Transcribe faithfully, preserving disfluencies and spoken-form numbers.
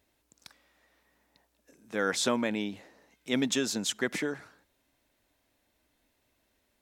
There are so many images in Scripture